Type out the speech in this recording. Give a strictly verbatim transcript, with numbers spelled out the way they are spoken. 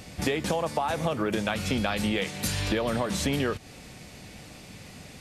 Daytona five hundred in nineteen ninety-eight. Dale Earnhardt Senior